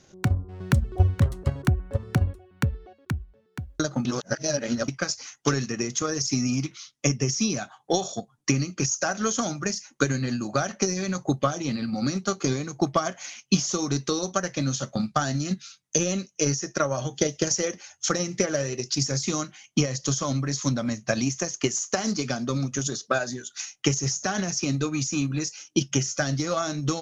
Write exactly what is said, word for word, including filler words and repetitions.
La Convención de las Américas por el derecho a decidir eh, decía, ojo, tienen que estar los hombres, pero en el lugar que deben ocupar y en el momento que deben ocupar, y sobre todo para que nos acompañen en ese trabajo que hay que hacer frente a la derechización y a estos hombres fundamentalistas que están llegando a muchos espacios, que se están haciendo visibles y que están llevando